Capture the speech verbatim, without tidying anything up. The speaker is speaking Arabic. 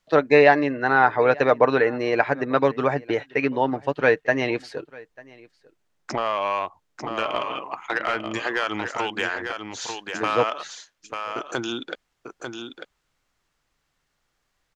الفترة الجاية يعني ان انا احاول اتابع برضه، لان لحد ما برضه الواحد بيحتاج ان هو من فترة للتانية يفصل. اه اه ده حاجة، دي حاجة المفروض يعني. ف بالظبط. ال... ال...